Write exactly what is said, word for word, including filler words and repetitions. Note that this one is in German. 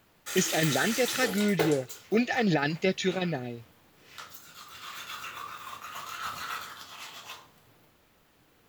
ist ein Land der Tragödie und ein Land der Tyrannei.